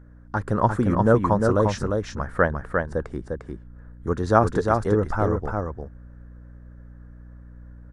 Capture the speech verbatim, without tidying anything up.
I can offer I can you offer no, you consolation, no consolation, my friend, my friend, said he. Said he. Your disaster, Your disaster is irreparable. irreparable.